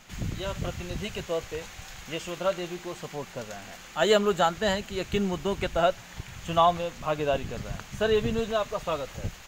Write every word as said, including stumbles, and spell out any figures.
यह प्रतिनिधि के तौर पे यशोधरा देवी को सपोर्ट कर रहे हैं। आइए हम लोग जानते हैं कि ये किन मुद्दों के तहत चुनाव में भागीदारी कर रहे हैं। सर, एबी न्यूज़ में आपका स्वागत है।